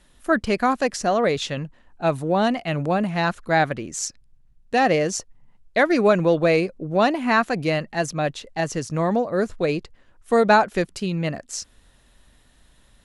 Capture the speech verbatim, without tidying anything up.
for takeoff acceleration of one and one half gravities. That is, everyone will weigh one half again as much as his normal Earth weight for about fifteen minutes.